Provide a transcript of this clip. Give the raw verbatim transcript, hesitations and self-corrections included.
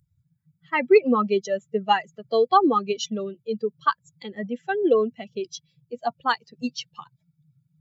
Hybrid mortgages divides the total mortgage loan into parts and a different loan package is applied to each part.